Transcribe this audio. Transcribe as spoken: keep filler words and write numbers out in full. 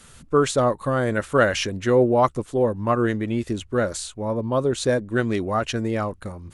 burst out crying afresh, and Joe walked the floor muttering beneath his breath, while the mother sat grimly watching the outcome.